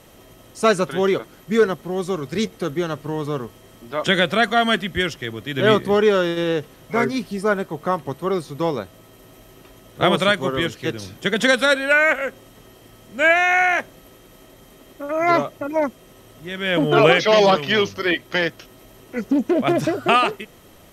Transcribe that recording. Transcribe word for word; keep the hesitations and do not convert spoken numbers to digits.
Sad je zatvorio, bio je na prozoru, Drito je bio na prozoru. Čekaj, Trajko, ajmo je ti pješke, jebote, ide mi. Evo, otvorio je, da njih izgleda nekog kampa, otvorili su dole. Ajmo Trajko pješke, idemo. Čekaj, čekaj, čekaj, ne! Ne! Jebe mu, lepi. Čola, kill streak, pet. Pa daj!